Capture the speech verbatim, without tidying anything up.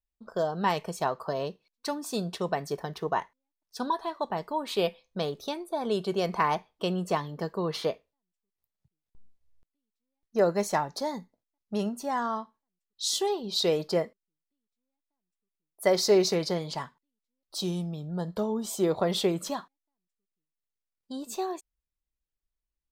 和麦克小葵，中信出版集团出版。熊猫太后摆故事，每天在励志电台给你讲一个故事。有个小镇，名叫睡睡镇。在睡睡镇上，居民们都喜欢睡觉。一觉